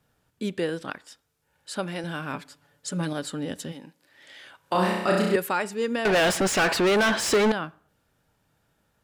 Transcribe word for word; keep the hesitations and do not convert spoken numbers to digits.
i badedragt, som han har haft, som han returnerer til hende. Og, og de bliver faktisk ved med at være sådan en slags venner senere.